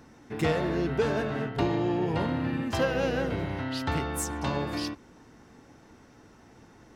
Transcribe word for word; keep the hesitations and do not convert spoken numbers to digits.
Gelbe Hunde, spitz auf